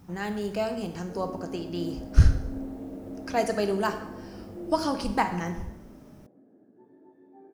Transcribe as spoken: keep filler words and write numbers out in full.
หน้านี้แกก็เห็นทำตัวปกติดีใครจะไปรู้ล่ะว่าเขาคิดแบบนั้น